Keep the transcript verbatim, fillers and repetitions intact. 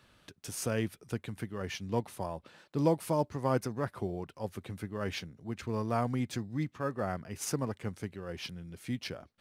to save the configuration log file. The log file provides a record of the configuration, which will allow me to reprogram a similar configuration in the future.